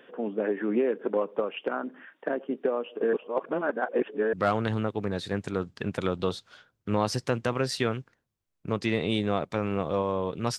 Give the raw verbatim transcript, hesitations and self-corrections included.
quince ژوئیه ارتباط داشتن تاکید داشت. Brown es una combinación entre los, entre los dos. No haces tanta presión, no tiene, y no, pero no, no hace